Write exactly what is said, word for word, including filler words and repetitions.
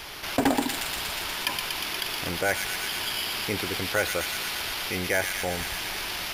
and back into the compressor in gas form.